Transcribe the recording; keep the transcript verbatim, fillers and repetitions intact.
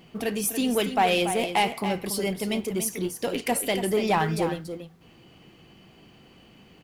Contraddistingue il paese è, come precedentemente descritto, il Castello degli Angeli.